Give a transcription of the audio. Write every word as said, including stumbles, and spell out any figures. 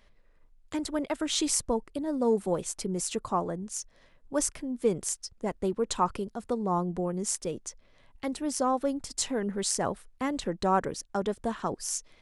and whenever she spoke in a low voice to Mister Collins, was convinced that they were talking of the Longbourn estate, and resolving to turn herself and her daughters out of the house